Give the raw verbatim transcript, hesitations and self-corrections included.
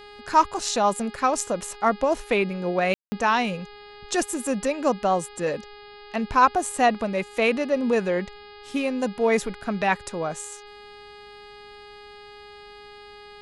Cockle shells and cowslips are both fading away and dying, just as the dingle bells did, and Papa said when they faded and withered, he and the boys would come back to us.